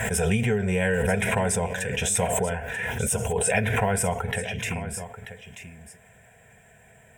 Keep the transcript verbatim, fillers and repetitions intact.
is a leader in the area of enterprise architecture software and supports enterprise architecture teams.